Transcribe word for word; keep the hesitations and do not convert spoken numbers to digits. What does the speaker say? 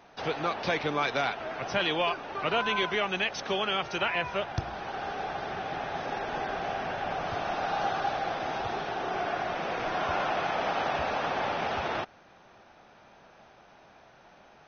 But not taken like that. I tell you what, I don't think he'll be on the next corner after that effort.